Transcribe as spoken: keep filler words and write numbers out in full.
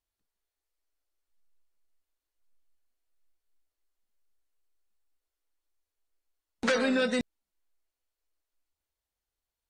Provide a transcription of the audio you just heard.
gagawin natin